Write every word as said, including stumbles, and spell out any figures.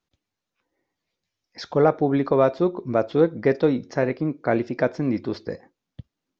Eskola publiko batzuk batzuek ghetto hitzarekin kalifikatzen dituzte.